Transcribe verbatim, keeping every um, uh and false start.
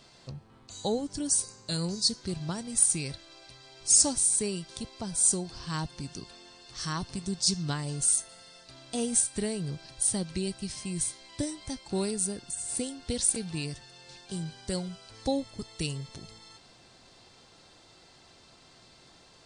outros hão de permanecer. Só sei que passou rápido, rápido demais. É estranho saber que fiz tanta coisa sem perceber, em tão pouco tempo.